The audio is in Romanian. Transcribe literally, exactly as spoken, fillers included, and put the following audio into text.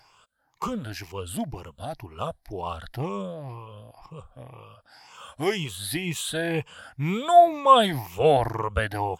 Când își văzu bărbatul la poartă, îi zise: "Nu mai vorbe de o